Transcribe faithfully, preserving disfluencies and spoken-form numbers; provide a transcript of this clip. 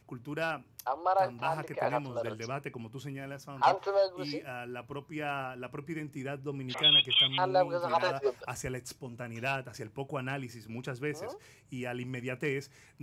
cultura tan baja que tenemos del debate, como tú señalas, y uh, la propia la propia identidad dominicana, que está muy inclinada hacia la espontaneidad, hacia el poco análisis muchas veces y a la inmediatez.